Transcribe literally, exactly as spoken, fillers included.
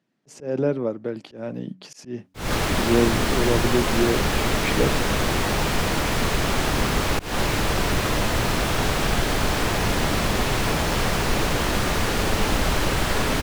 S'ler var belki, hani, ikisi zor olabilir diye düşünmüşler.